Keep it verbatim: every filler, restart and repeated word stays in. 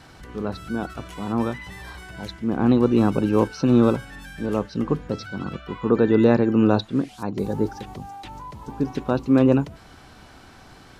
तो लास्ट में आपको आना होगा। लास्ट में आने के बाद यहाँ पर जो ऑप्शन है ये वाला ये वाला ऑप्शन को टच करना होगा, तो फोटो का जो लेयर है एकदम लास्ट में आ जाएगा, देख सकते हो। तो फिर से फर्स्ट में आ जाना,